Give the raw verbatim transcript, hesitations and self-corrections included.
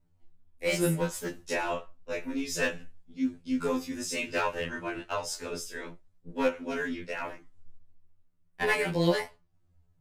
As in, what's the doubt? Like, when you said you, you go through the same doubt that everyone else goes through, what what are you doubting? Am I gonna blow it?